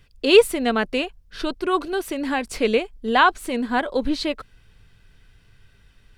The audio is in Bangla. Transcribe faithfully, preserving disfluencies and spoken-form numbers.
এই সিনেমাতে শত্রুঘ্ন সিনহার ছেলে লাভ সিনহার অভিষেক।